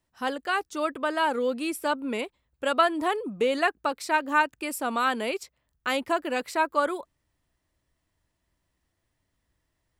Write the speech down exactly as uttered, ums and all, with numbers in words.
हल्का चोटवला रोगीसभमे प्रबन्धन बेलक पक्षाघात के समान अछि, आँखिक रक्षा करू।